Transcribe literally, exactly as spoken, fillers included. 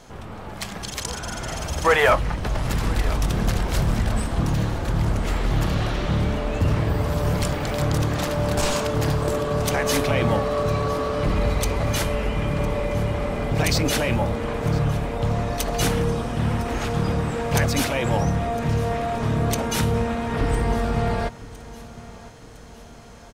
Radio. Planting Claymore. Placing Claymore. Planting Claymore.